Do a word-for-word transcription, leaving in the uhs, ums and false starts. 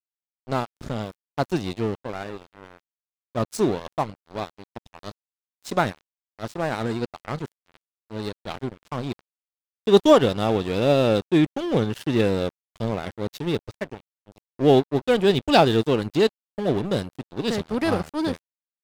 那呃他自己就是后来也是要自我放逐啊，就跑到西班牙，然后西班牙的一个岛上去，呃也表示这种抗议。这个作者呢，我觉得对于中文世界的朋友来说，其实也不太重要。我我个人觉得你不了解这个作者，你直接通过文本去读就行了。读这本书的